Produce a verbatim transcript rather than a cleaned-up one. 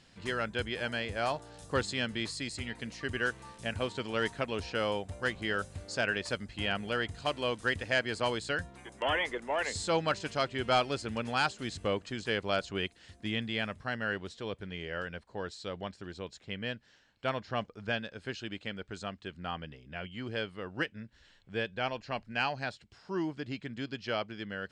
here on W M A L. Of course, C N B C senior contributor and host of the Larry Kudlow Show right here, Saturday, seven p.m. Larry Kudlow, great to have you as always, sir. Good morning, good morning. So much to talk to you about. Listen, when last we spoke, Tuesday of last week, the Indiana primary was still up in the air. And, of course, uh, once the results came in, Donald Trump then officially became the presumptive nominee. Now, you have uh, written that Donald Trump now has to prove that he can do the job to the American